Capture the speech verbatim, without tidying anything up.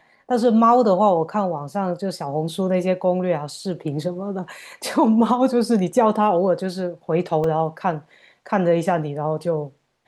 但是猫的话，我看网上就小红书那些攻略啊、视频什么的，就猫就是你叫它，偶尔就是回头，然后看看了一下你，然后就